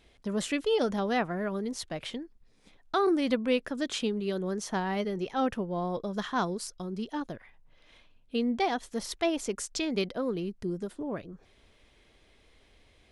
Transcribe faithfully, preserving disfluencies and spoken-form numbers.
There was revealed, however, on inspection, only the brick of the chimney on one side and the outer wall of the house on the other. In depth the space extended only to the flooring.